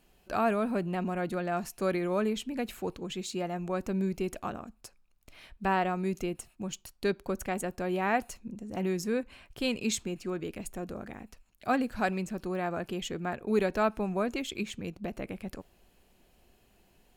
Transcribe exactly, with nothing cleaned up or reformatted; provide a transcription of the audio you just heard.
arról, hogy nem maradjon le a sztoriról, és még egy fotós is jelen volt a műtét alatt. Bár a műtét most több kockázattal járt, mint az előző, Kane ismét jól végezte a dolgát. Alig harminchat órával később már újra talpon volt, és ismét betegeket okozott.